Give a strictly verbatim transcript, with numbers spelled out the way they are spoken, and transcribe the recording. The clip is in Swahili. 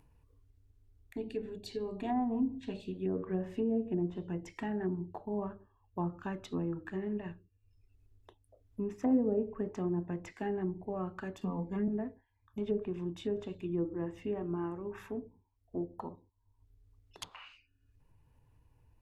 Ni kivutio gani cha kijiografia kinachopatikana mkoa wa kati wa Uganda? Mstari wa ikweta unapatikana mkoa wa kati wa Uganda, ndicho kivutio cha kijiografia maarufu huko.